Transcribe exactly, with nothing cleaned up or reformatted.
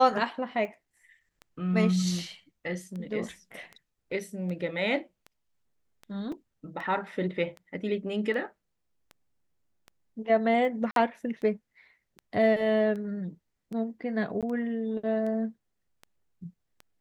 احلى حاجة. مم. ماشي، اسم اسم دورك. اسم جماد مم. بحرف الف. هاتي لي اتنين كده. جماد بحرف الف. أم... ممكن اقول آه،